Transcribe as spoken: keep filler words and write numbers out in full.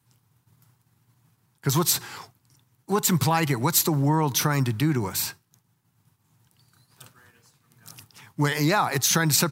Because what's, what's implied here? What's the world trying to do to us? Separate us from God. Well, yeah, it's trying to separate